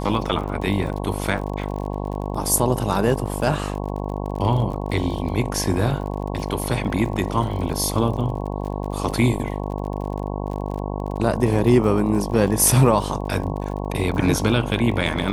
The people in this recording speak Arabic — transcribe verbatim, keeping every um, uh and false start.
السلطة العادية تفاح. على السلطة العادية تفاح؟ اه الميكس ده التفاح بيدي طعم للسلطة خطير. لا دي غريبة بالنسبة لي الصراحة. قد هي بالنسبة لك غريبة يعني.